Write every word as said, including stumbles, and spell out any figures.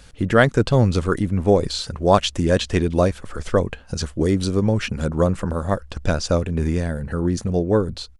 He drank the tones of her even voice and watched the agitated life of her throat, as if waves of emotion had run from her heart to pass out into the air in her reasonable words.